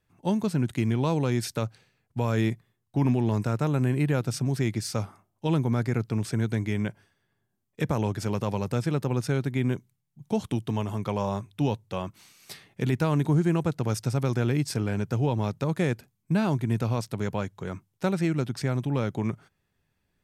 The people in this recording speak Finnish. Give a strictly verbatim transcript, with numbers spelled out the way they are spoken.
onko se nyt kiinni laulajista vai kun mulla on tää tällainen idea tässä musiikissa, olenko mä kirjoittanut sen jotenkin epäloogisella tavalla tai sillä tavalla, että se on jotenkin kohtuuttoman hankalaa tuottaa. Eli tää on niin kuin hyvin opettavaista säveltäjälle itselleen, että huomaa, että okei, että nämä onkin niitä haastavia paikkoja. Tällaisia yllätyksiä aina tulee, kun